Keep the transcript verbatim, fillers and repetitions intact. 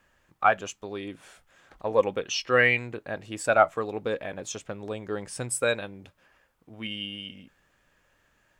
I just believe, a little bit strained, and he sat out for a little bit, and it's just been lingering since then, and we